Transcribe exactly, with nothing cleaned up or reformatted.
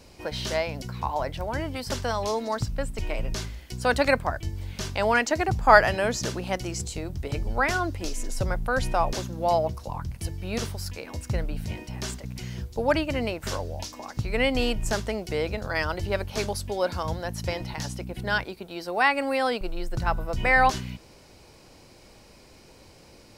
cliche in college. I wanted to do something a little more sophisticated. So I took it apart. And when I took it apart, I noticed that we had these two big round pieces. So my first thought was wall clock. It's a beautiful scale. It's going to be fantastic. But what are you going to need for a wall clock? You're going to need something big and round. If you have a cable spool at home, that's fantastic. If not, you could use a wagon wheel. You could use the top of a barrel.